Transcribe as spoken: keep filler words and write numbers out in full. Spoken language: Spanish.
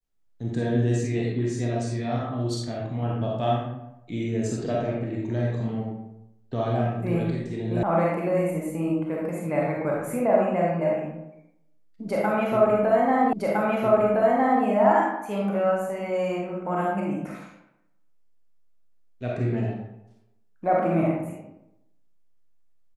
Entonces él decide irse a la ciudad a buscar como al papá y de eso trata la película, de como toda la aventura Sí, que tiene sí, la... ahora que lo dices, sí, creo que sí la recuerdo. Sí, la vi, la vi, la vi. Yo, a mi Sí, favorito de Navidad, a mi sí. favorito de Navidad siempre va a ser Mi Pobre Angelito, La primera. la primera, sí.